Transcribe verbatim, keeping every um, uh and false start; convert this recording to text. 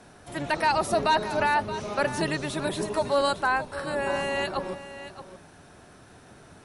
Jestem taka osoba, która bardzo lubi, żeby wszystko było tak... E,